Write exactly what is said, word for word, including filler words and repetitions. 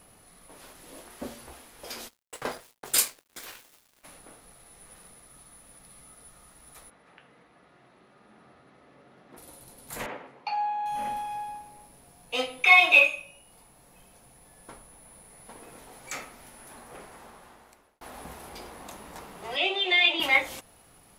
上に参ります。